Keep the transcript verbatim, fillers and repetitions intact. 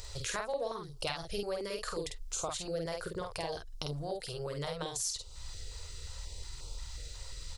They travelled on, galloping when they could, trotting when they could not gallop, and walking when they must.